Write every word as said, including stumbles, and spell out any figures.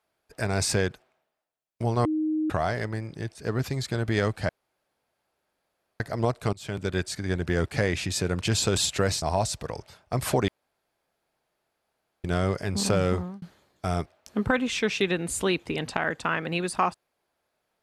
And I said, well, no, cry. I mean, it's, everything's going to be okay. Like, I'm not concerned that it's going to be okay. She said, I'm just so stressed in the hospital. I'm forty, you know, and mm-hmm. so... Uh, I'm pretty sure she didn't sleep the entire time, and he was hospitalized